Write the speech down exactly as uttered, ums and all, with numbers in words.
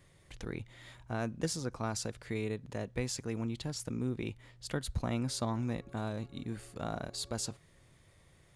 three. Uh, this is a class I've created that basically, when you test the movie, starts playing a song that uh, you've uh, specified